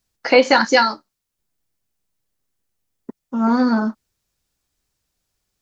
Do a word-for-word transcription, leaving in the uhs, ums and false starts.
可以想象。嗯，